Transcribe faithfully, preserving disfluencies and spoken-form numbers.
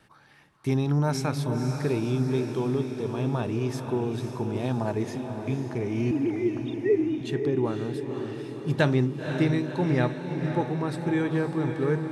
Tienen una sazón increíble y todo el tema de mariscos y comida de mar es increíble, che, peruanos. Y también tienen comida un poco más criolla, por ejemplo, de